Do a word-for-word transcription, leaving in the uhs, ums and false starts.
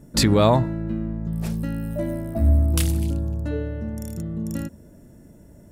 too well.